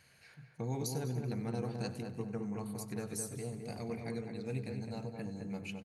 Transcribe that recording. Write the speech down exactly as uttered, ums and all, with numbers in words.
فهو بص، انا بن- لما انا رحت اديك بروجرام ملخص كده في السريع، انت اول حاجه بالنسبه لي كان ان انا اروح الممشى.